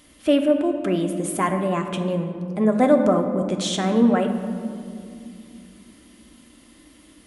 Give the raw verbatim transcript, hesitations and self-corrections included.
Favorable breeze this Saturday afternoon, and the little boat with its shining white